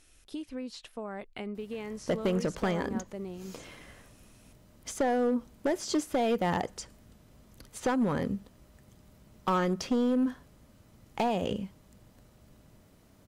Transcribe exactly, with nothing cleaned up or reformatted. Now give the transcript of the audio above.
Keith reached for it and began slowly things are spelling out the names. So let's just say that someone on Team A